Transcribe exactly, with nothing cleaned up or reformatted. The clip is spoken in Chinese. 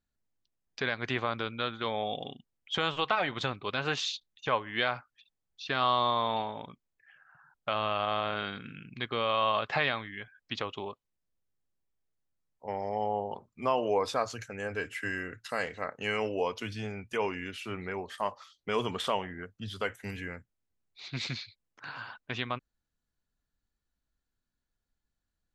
这两个地方的那种，虽然说大鱼不是很多，但是小小鱼啊，像呃那个太阳鱼比较多。哦，那我下次肯定得去看一看，因为我最近钓鱼是没有上，没有怎么上鱼，一直在空军。那行吧，